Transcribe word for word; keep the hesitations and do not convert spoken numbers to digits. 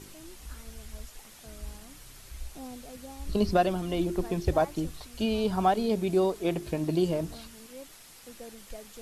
लेकिन इस बारे में हमने यूट्यूब टीम से बात की कि हमारी यह वीडियो एड फ्रेंडली है।